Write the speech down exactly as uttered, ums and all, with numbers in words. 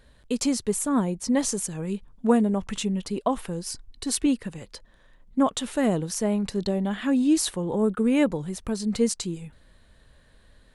It is besides necessary, when an opportunity offers, to speak of it, not to fail of saying to the donor how useful or agreeable his present is to you.